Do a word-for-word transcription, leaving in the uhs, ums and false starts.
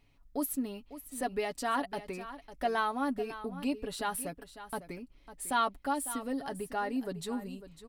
ਉਸ ਨੇ ਸਭਿਆਚਾਰ ਅਤੇ ਕਲਾਵਾਂ ਦੇ ਉੱਘੇ ਪ੍ਰਸ਼ਾਸਕ ਅਤੇ ਸਾਬਕਾ ਸਿਵਲ ਅਧਿਕਾਰੀ ਵਜੋਂ ਵੀ